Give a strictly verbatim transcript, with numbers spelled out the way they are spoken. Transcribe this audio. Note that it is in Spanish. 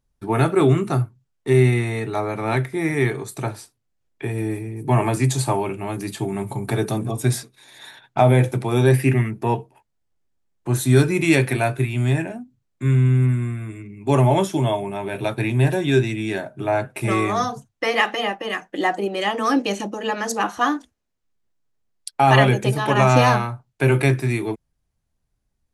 Buena pregunta. Eh, la verdad que, ostras, eh, bueno, me has dicho sabores, no me has dicho uno en concreto. Entonces, a ver, te puedo decir un top. Pues yo diría que la primera, mm, bueno, vamos uno a uno. A ver, la primera yo diría la que, No, espera, espera, espera. La primera no, empieza por la más baja ah, para vale, que empiezo tenga por gracia. la, pero ¿qué te digo?